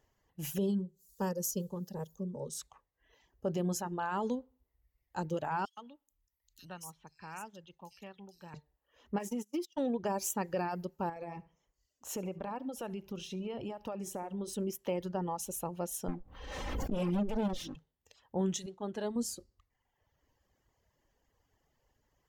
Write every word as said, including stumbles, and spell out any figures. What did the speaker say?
vem para se encontrar conosco. Podemos amá-lo, adorá-lo, da nossa casa, de qualquer lugar. Mas existe um lugar sagrado para celebrarmos a liturgia e atualizarmos o mistério da nossa salvação. É a igreja, onde encontramos